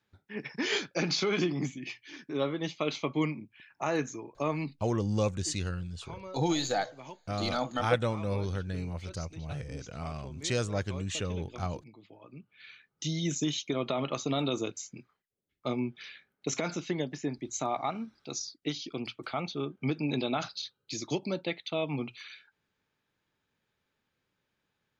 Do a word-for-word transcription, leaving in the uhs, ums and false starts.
Entschuldigen Sie, da bin ich falsch verbunden. Also, um, I would have loved to see her in this role. Who is that? Uh, Do you know? I don't know her name off the top of my head. Um, she has like a new show out. Die sich genau damit auseinandersetzen. Um, das Ganze fing ein bisschen bizarr an, dass ich und Bekannte mitten in der Nacht diese Gruppen entdeckt haben und